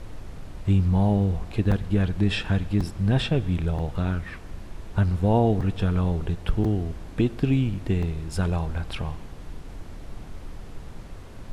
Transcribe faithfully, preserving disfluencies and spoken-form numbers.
ای ماه که در گردش هرگز نشوی لاغر، انوار جلال تو بدریده ضلالت را.